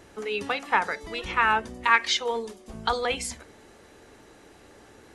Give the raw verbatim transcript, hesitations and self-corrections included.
On the white fabric, we have actual a lace